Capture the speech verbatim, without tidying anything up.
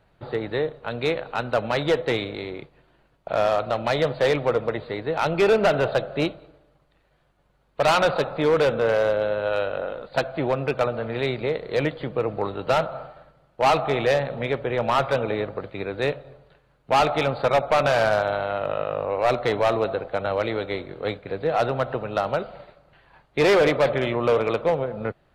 செய்து அங்கே அந்த மையத்தை அந்த மையம் செயல்படும்படி செய்து அங்கிருந்து அந்த சக்தி பிராண சக்தியோடு அந்த சக்தி ஒன்று கலந்த நிலையிலே எழுச்சி பெறும் பொழுதுதான் வாழ்க்கையில மிகப்பெரிய மாற்றங்களை ஏற்படுத்துகிறது. வாழ்க்கையிலும் சிறப்பான வாழ்க்கை வாழ்வதற்கான வழிவகை வகிக்கிறது. அது மட்டும் இல்லாமல் இறை வழிபாட்டில் உள்ளவர்களுக்கும்